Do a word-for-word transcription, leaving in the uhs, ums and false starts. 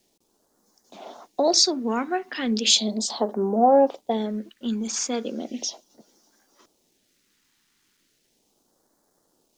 Also warmer conditions have more of them in the sediment.